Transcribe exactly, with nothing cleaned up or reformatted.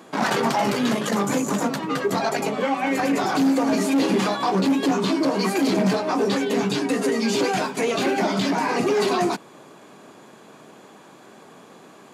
I will